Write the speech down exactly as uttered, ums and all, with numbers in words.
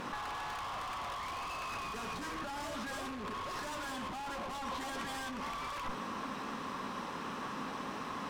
the two thousand seven Powder Puff Champion,